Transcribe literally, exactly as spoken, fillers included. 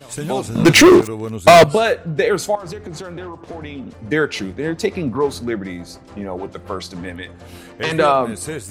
the truth. Uh, but they, as far as they're concerned, they're reporting their truth. They're taking gross liberties, you know, with the First Amendment. And um,